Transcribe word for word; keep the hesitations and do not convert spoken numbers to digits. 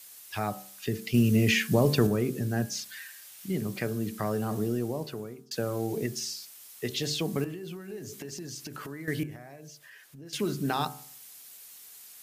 top fifteen-ish welterweight, and that's, you know, Kevin Lee's probably not really a welterweight. So it's it's just so, but it is what it is. This is the career he has. This was not